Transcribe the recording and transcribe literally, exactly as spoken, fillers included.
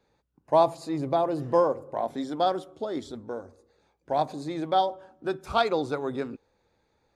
Prophecies about his birth, prophecies about his place of birth, prophecies about the titles that were given.